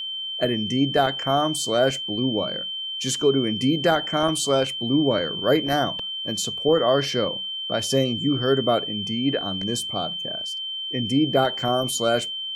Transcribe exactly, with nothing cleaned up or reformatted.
at Indeed.com slash Blue Wire. Just go to Indeed.com slash Blue Wire right now and support our show by saying you heard about Indeed on this podcast. Indeed.com slash